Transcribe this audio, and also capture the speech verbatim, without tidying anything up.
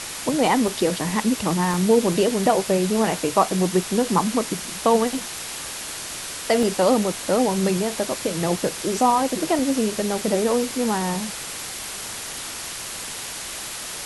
Mỗi người ăn một kiểu, chẳng hạn như kiểu là mua một đĩa bún đậu về nhưng mà lại phải gọi một bịch nước mắm, một bịch tôm ấy. Tại vì tớ ở một tớ ở một mình nên tớ có thể nấu kiểu tự do ấy, tớ thích ăn cái gì tớ nấu cái đấy thôi. Nhưng mà